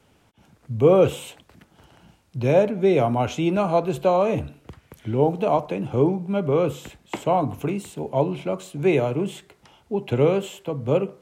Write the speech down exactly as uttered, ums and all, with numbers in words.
Bøs. Der vedamaskina hadde stått, lå det att en haug med bøs, sagflis og all slags vedarusk og trøst og børk